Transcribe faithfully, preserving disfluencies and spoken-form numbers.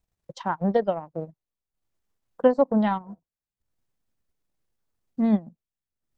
잘 안 되더라고. 그래서 그냥, 음,